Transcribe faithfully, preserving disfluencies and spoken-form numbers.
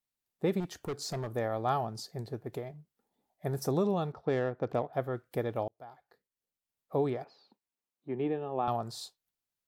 They've each put some of their allowance into the game, and it's a little unclear that they'll ever get it all back. Oh yes, you need an allowance